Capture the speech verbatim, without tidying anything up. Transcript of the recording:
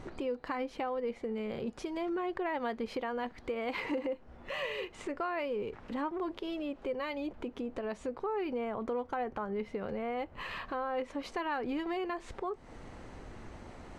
っていう会社をですね、いちねんまえくらいまで知らなくてすごいランボギーニって何って聞いたらすごいね驚かれたんですよね。はい、そしたら有名なスポッ